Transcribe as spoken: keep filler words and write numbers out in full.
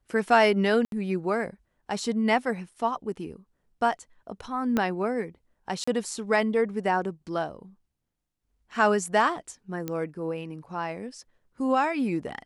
For if I had known who you were, I should never have fought with you, but, upon my word, I should have surrendered without a blow." "How is that?" my lord Gawain inquires. "Who are you then?"